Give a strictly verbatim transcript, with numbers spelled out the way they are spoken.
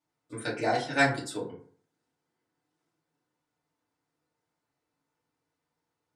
Zum Vergleich herangezogen.